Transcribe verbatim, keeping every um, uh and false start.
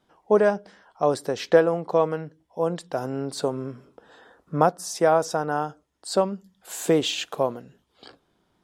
Oder aus der Stellung kommen und dann zum Matsyasana, zum Fisch kommen.